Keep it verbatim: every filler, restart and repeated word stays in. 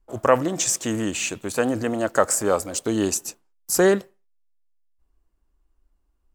управленческие вещи, то есть они для меня как связаны, что есть цель,